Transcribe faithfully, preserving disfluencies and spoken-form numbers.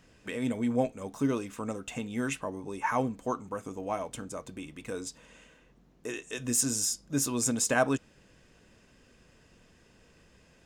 you know, we won't know clearly for another ten years probably how important Breath of the Wild turns out to be, because it, it, this is this was an established